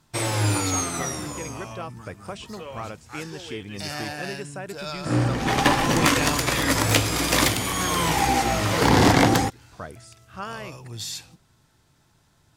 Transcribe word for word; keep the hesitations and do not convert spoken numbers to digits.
was getting ripped off by questionable products in the shaving industry, and they decided to do something. Price. Hi. Uh, was